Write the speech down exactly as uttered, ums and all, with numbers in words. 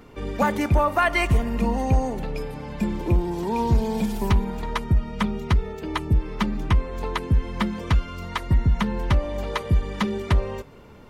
What the poverty can do. Ooh.